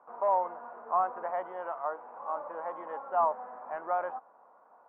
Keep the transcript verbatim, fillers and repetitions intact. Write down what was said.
phone onto the head unit or onto the head unit itself and route us